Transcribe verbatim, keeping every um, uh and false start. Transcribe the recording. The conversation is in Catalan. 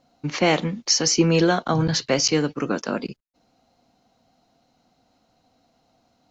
L'infern s'assimila a una espècie de purgatori.